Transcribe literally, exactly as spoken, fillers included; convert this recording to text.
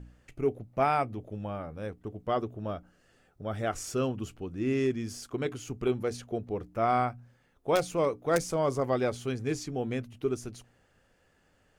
preocupado com uma, né, preocupado com uma, uma reação dos poderes? Como é que o Supremo vai se comportar? Qual é a sua, quais são as avaliações nesse momento de toda essa discussão?